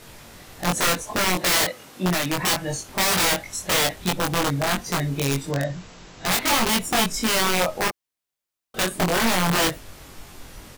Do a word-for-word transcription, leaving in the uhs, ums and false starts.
And so it's cool that, you know, you have this product that people really want to engage with. And that kind of leads me to this morning with